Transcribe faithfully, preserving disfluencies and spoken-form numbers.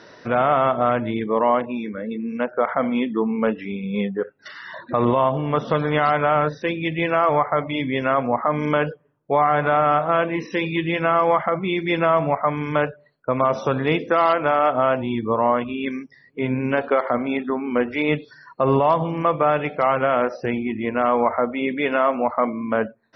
وعلى آل إبراهيم إنك حميد مجيد. اللهم صل على سيدنا وحبيبنا محمد وعلى آل سيدنا وحبيبنا محمد كما صليت على آل إبراهيم إنك حميد مجيد. اللهم بارك على سيدنا وحبيبنا محمد